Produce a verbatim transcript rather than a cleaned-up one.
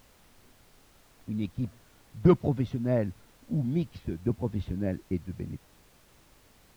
une équipe de professionnels ou mixte de professionnels et de bénévoles.